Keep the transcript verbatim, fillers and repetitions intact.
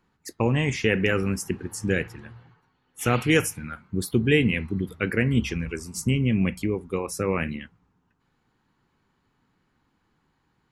Исполняющий обязанности Председателя. Соответственно, выступления будут ограничены разъяснением мотивов голосования.